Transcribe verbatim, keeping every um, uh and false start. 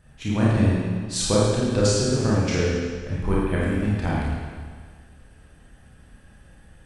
She went in, swept and dusted the furniture, and put everything tidy.